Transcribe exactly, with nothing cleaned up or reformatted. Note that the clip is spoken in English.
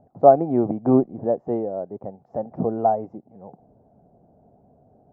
So I mean it will be good if let's say uh, they can centralize it, you know.